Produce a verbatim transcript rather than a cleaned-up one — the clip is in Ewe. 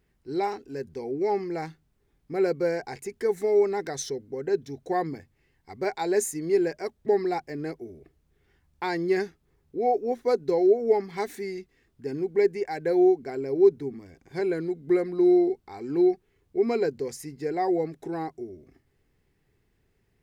la le dɔ wɔm la, mele be atike vɔ̃wo nagasɔ gbɔ ɖe dukɔa me abe ale si míele ekpɔm la ene o. Anye wo woƒe dɔwo wɔm hafi denugblẽdi aɖewo gale wo dome hele nu gblẽm loo alo womele dɔ si dze la wɔm kura o.